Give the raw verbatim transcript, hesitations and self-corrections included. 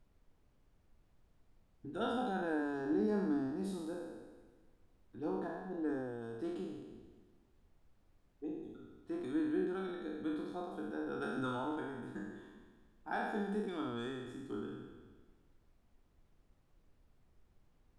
ده ليام نيسون ده، اللي هو كان عامل آه، تيكن. بنت تيكن بنت بنت راجل بنته اتخطفت، ده ده, ده, ده معروفة جدا. عارف فيلم تيكن ولا ايه؟ نسيت ولا ايه؟